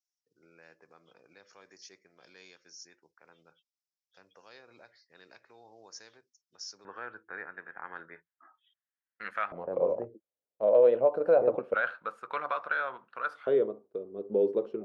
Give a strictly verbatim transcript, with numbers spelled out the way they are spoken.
اللي تبقى م اللي هي fried chicken مقلية في الزيت والكلام ده، فاهم، تغيّر الأكل، يعني الأكل هو، هو ثابت بس بتغيّر الطريقة اللي بيتعمل بيها. إمم، فاهمك فاهم آه. قصدي؟ آه، آه، يعني هو كده، كده هتاكل فراخ بس كُلها بقى بطريقة بطريقة صحية ما ت ما تبوظلكش